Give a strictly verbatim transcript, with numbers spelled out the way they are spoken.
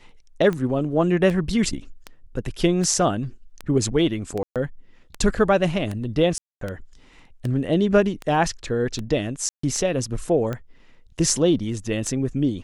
Everyone wondered at her beauty, but the king's son, who was waiting for her, took her by the hand and danced with her. And when anybody asked her to dance, he said as before, "This lady is dancing with me."